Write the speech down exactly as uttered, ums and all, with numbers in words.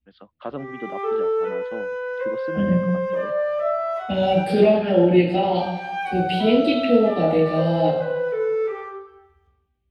그래서 가성비도 나쁘지 않아서 그거 쓰면 될 것 같은데. 아, 그러면 우리가 그 비행기표 내가